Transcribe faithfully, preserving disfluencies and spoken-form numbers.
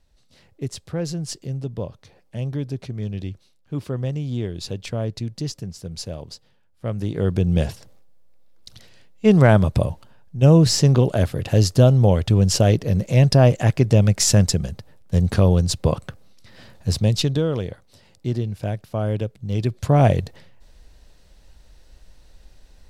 Its presence in the book angered the community, who for many years had tried to distance themselves from the urban myth. In Ramapo, no single effort has done more to incite an anti-academic sentiment than Cohen's book. As mentioned earlier, it in fact fired up Native pride